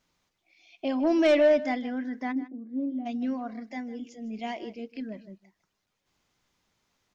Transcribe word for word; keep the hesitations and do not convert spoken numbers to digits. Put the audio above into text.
Egun bero eta lehorretan, urrin laino horretan biltzen dira ireki berritan.